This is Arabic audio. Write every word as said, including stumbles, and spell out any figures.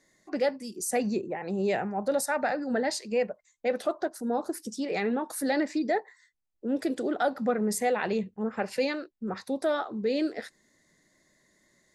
بجد سيء، يعني هي معضله صعبه قوي وملهاش اجابه. هي بتحطك في مواقف كتير، يعني الموقف اللي انا فيه ده ممكن تقول اكبر مثال عليها. انا حرفيا محطوطه بين